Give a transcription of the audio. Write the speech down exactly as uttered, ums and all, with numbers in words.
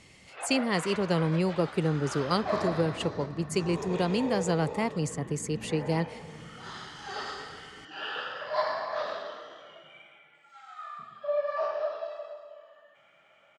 Színház, irodalom, jóga, különböző alkotó-workshopok, biciklitúra, mindazzal a természeti szépséggel,